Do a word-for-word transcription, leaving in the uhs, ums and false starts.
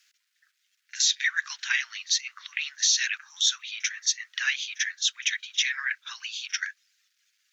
The spherical tilings, including the set of hosohedrons and dihedrons, which are degenerate polyhedra.